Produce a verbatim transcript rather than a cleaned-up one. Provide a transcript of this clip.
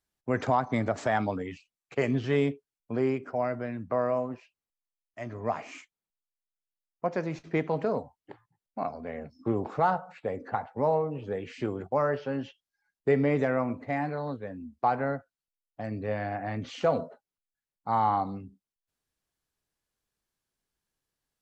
we're talking the families, Kinsey, Lee, Corbin, Burroughs, and Rush. What did these people do? Well, they grew crops, they cut roads, they shoed horses, they made their own candles and butter and, uh, and soap. Um,